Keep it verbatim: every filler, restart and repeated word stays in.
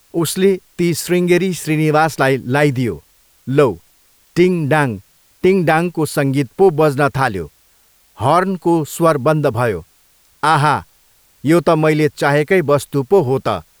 उसले ती शृङ्गेरी श्रीनिवासलाई लाइदियो, लौ, टिङडाङ टिङडाङको सङ्गीत पो बज्न थाल्यो, हर्नको स्वर बन्द भयो, आहा, यो त मैले चाहेकै वस्तु पो हो त।